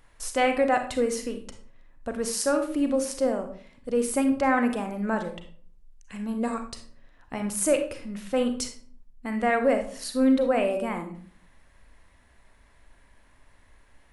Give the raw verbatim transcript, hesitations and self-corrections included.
staggered up to his feet, but was so feeble still that he sank down again and muttered, "I may not. I am sick and faint," and therewith swooned away again.